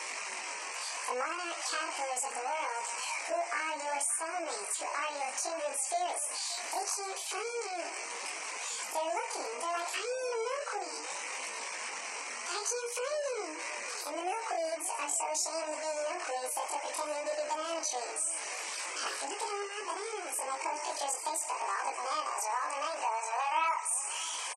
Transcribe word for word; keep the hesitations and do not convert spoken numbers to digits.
The minor caterpillars of the world, who are your soulmates, who are your kindred spirits, they can't find you. They're looking. They're like, I need a milkweed. I can't find them. And the milkweeds are so ashamed of being milkweeds that they're pretending to be banana trees. Uh, look at all my bananas. And I post pictures on Facebook of all the bananas or all the mangoes or whatever else.